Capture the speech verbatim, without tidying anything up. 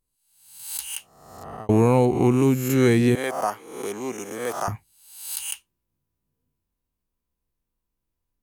Àwòrán olójú ẹyẹ mẹ́ta pẹ̀lú òdòdó mẹ́ta.